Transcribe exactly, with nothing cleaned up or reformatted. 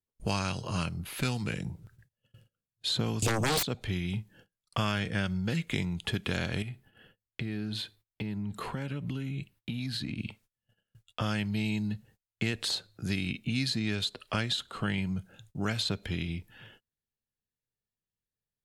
while I'm filming. So the recipe I am making today is incredibly easy. I mean, it's the easiest ice cream recipe